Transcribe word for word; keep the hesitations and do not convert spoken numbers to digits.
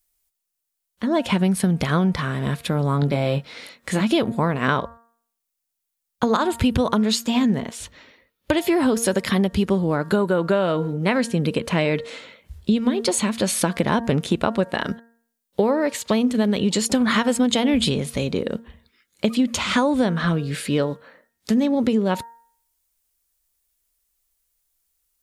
I like having some downtime after a long day because I get worn out. A lot of people understand this, but if your hosts are the kind of people who are go, go, go, who never seem to get tired, you might just have to suck it up and keep up with them, or explain to them that you just don't have as much energy as they do. If you tell them how you feel, then they won't be left